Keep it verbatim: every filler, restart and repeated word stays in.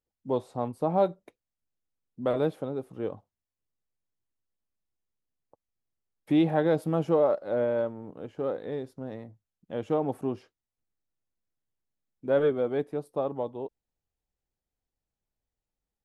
بص هنصحك، بلاش فنادق في الرياض. في حاجة اسمها شقق، آم، شقق ايه اسمها ايه، آه، شقق مفروشة. ده بيبقى بيت يا اسطى، أربع دور.